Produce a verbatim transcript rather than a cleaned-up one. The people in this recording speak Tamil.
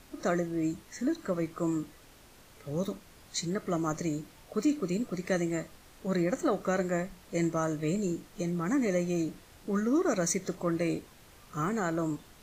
தழுவி சிலிர்க்க வைக்கும். போதும், சின்ன பிள்ளை மாதிரி குதி குதின்னு குதிக்காதீங்க, ஒரு இடத்துல உட்காருங்க என்பாள் வேணி என் மனநிலையை உள்ளூர ரசித்து கொண்டே. ஆனாலும்